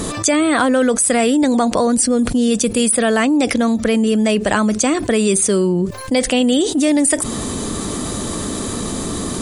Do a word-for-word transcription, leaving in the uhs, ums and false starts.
จ้าเอาโลลูกไสรนังบางปอนสมุนพงีจิตีสระลันในขนมเปรนีมในพระอามาจ้าพระเยซูในไงนี้ยังนังสัก